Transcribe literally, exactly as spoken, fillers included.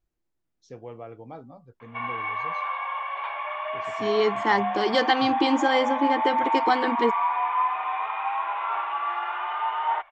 se vuelva algo más, ¿no? Dependiendo de los dos. Eso sí, que... exacto. Yo también pienso eso, fíjate, porque cuando empecé